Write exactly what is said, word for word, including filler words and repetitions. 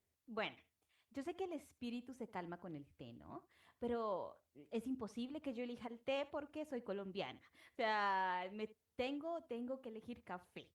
Bueno, yo sé que el espíritu se calma con el té, ¿no? Pero es imposible que yo elija el té porque soy colombiana. O sea, me tengo, tengo que elegir café.